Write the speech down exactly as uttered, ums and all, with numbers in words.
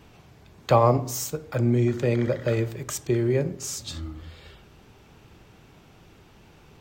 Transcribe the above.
dance and moving that they've experienced. Mm.